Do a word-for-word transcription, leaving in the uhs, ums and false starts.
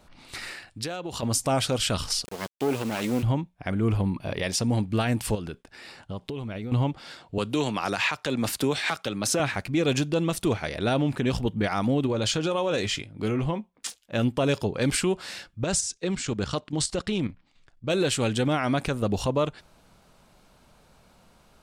جابوا خمسة عشر شخص وغطوا لهم عيونهم، عملوا لهم يعني سموهم بلايند فولدد، غطوا لهم عيونهم ودوهم على حقل مفتوح، حقل مساحة كبيرة جدا مفتوحة يعني لا ممكن يخبط بعمود ولا شجرة ولا إشي. قالوا لهم انطلقوا امشوا، بس امشوا بخط مستقيم. بلشوا هالجماعة ما كذبوا خبر،